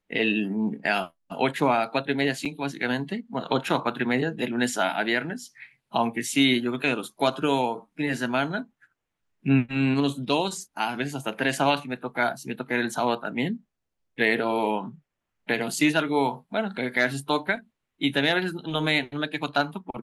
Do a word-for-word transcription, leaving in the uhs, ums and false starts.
el, a ocho a cuatro y media, cinco básicamente, bueno, ocho a cuatro y media, de lunes a, a viernes, aunque sí, yo creo que de los cuatro fines de semana, mm, unos dos, a veces hasta tres sábados, si me toca, si me toca ir el sábado también, pero, pero sí es algo, bueno, que, que a veces toca, y también a veces no me, no me quejo tanto